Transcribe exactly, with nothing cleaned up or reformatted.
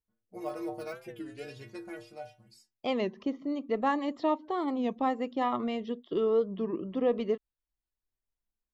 Umarım o kadar kötü bir gelecekle karşılaşmayız. Evet, kesinlikle. Ben etrafta hani yapay zeka mevcut e, dur- durabilir.